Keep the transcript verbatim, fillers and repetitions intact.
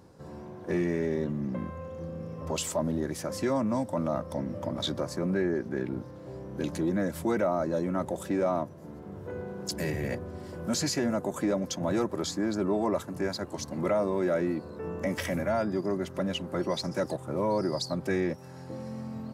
eh, pues familiarización, ¿no? con, la, con, con la situación de, del, del que viene de fuera, y hay una acogida, eh, no sé si hay una acogida mucho mayor, pero sí desde luego la gente ya se ha acostumbrado, y hay, en general, yo creo que España es un país bastante acogedor y bastante